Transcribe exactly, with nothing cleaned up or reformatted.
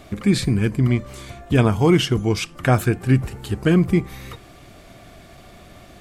Αυτή είναι έτοιμη για αναχώρηση όπως κάθε Τρίτη και Πέμπτη.